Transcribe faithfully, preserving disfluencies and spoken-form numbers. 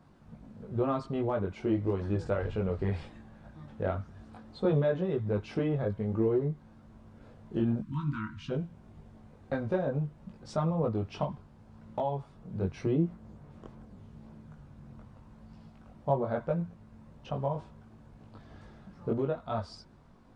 don't ask me why the tree grew in this direction, okay? Yeah. So imagine if the tree has been growing in one direction, and then someone were to chop off the tree. What will happen? Chop off? The Buddha asked,